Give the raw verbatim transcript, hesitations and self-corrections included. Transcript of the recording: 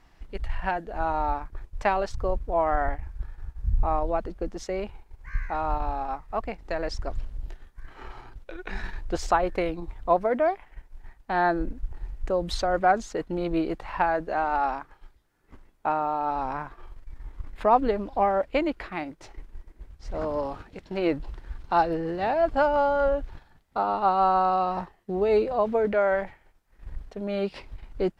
it had a telescope, or uh, what it could say, uh, okay, telescope, the sighting over there, and to observance, it maybe it had a, a problem or any kind, so it need a little uh, way over there to make it